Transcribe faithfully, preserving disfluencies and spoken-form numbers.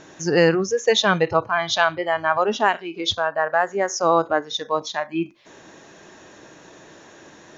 روز سه‌شنبه تا پنجشنبه در نوار شرقی کشور در بعضی از ساعات وزش باد شدید